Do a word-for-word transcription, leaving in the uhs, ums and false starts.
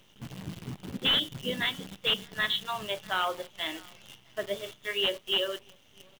See United States National Missile Defense for the history of D O